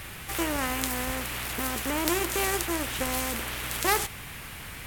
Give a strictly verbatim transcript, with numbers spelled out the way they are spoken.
Not many tears were shed.